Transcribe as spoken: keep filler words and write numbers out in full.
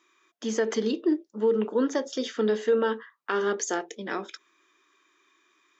Die Satelliten wurden grundsätzlich von der Firma Arabsat in Auftrag gegeben.